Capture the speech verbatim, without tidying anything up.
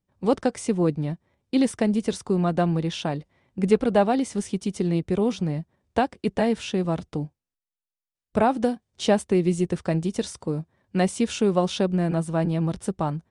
Вот как сегодня, или с кондитерскую мадам Маришаль, где продавались восхитительные пирожные, так и таявшие во рту. Правда, частые визиты в кондитерскую, носившую волшебное название «Марципан»,